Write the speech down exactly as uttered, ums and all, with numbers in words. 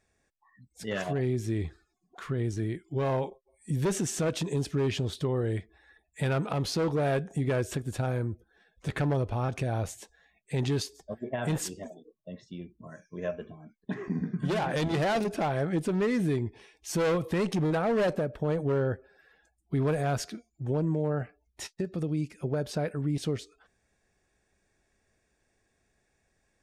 It's yeah. crazy, crazy. Well, this is such an inspirational story, and I'm I'm so glad you guys took the time to come on the podcast and just. Oh, we have ins- it. We have it. Thanks to you, Mark. We have the time. Yeah, and you have the time. It's amazing. So thank you. But now we're at that point where we want to ask one more tip of the week, a website, a resource.